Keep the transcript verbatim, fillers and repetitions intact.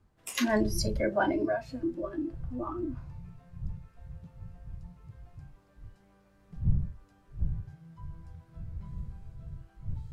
And then just take your blending brush and blend along.